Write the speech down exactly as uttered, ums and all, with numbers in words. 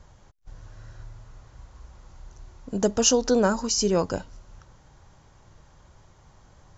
да пошел ты нахуй серега